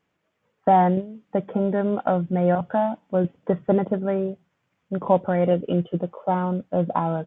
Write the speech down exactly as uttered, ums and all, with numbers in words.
Then, the Kingdom of Majorca was definitively incorporated into the Crown of Aragon.